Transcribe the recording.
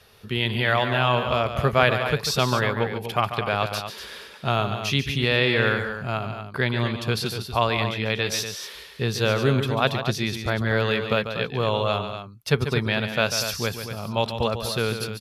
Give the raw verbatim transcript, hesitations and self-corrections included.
being here. I'll now uh, provide a quick summary of what we've talked about. Um, G P A, or um, granulomatosis with polyangiitis, is a rheumatologic disease primarily, but it will um, typically manifest with uh, multiple episodes of